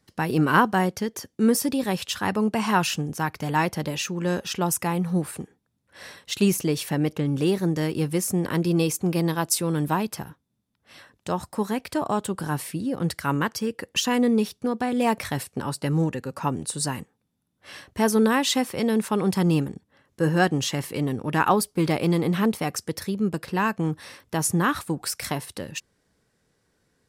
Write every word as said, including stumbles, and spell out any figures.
bei ihm arbeitet, müsse die Rechtschreibung beherrschen, sagt der Leiter der Schule Schloss Gainhofen. Schließlich vermitteln Lehrende ihr Wissen an die nächsten Generationen weiter. Doch korrekte Orthographie und Grammatik scheinen nicht nur bei Lehrkräften aus der Mode gekommen zu sein. PersonalchefInnen von Unternehmen, BehördenchefInnen oder AusbilderInnen in Handwerksbetrieben beklagen, dass Nachwuchskräfte